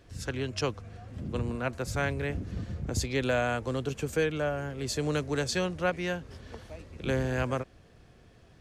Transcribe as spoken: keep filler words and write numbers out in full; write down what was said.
Salió en shock, con harta sangre, así que la, con otro chofer la, le hicimos una curación rápida, le amarramos.